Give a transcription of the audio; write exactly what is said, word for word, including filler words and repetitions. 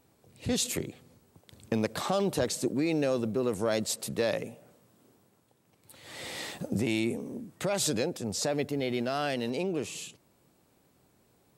history, in the context that we know the Bill of Rights today. The precedent in seventeen eighty-nine in English